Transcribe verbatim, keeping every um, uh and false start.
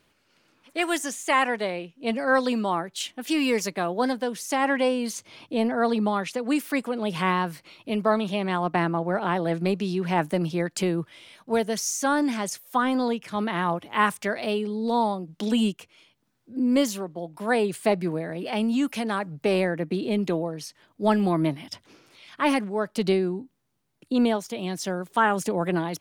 It was a Saturday in early March, a few years ago, one of those Saturdays in early March that we frequently have in Birmingham, Alabama, where I live. Maybe you have them here too, where the sun has finally come out after a long, bleak, miserable, gray February, and you cannot bear to be indoors one more minute. I had work to do, emails to answer, files to organize,